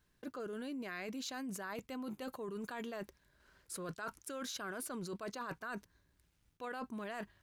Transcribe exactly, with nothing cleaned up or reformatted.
करूनय न्यायाधीशान जायते मुद्दे खोडून काडल्यात. स्वताक चड शाणो समजूपाच्या हातांत पडप म्हळ्यार